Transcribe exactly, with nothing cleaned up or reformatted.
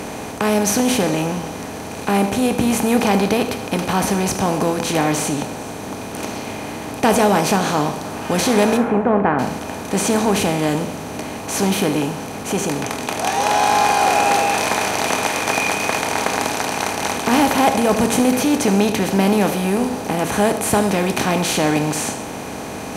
I am Sun Xueling. I am P A P's new candidate in Pasir Ris Punggol G R C. 大家晚上好，我是人民行动党的新候选人孙雪玲，谢谢你。I have had the opportunity to meet with many of you and have heard some very kind sharings.